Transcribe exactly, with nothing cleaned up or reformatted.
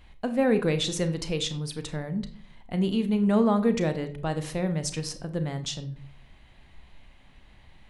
A very gracious invitation was returned, and the evening no longer dreaded by the fair mistress of the mansion.